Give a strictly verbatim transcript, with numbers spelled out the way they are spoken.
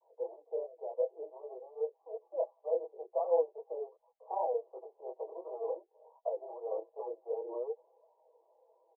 that we can, yeah, that is really, it's, it's shifts, right? It's, it's not always the same time, so this year it's a little bit early, uh, here we are still in January.